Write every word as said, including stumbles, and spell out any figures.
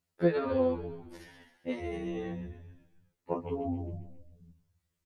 Pero, eh, por tu